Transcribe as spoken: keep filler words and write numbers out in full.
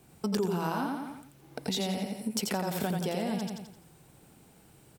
druhá, že čeká ve frontě